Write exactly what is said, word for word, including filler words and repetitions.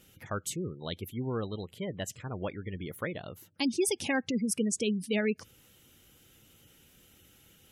cartoon. Like, if you were a little kid, that's kind of what you're going to be afraid of. And he's a character who's going to stay very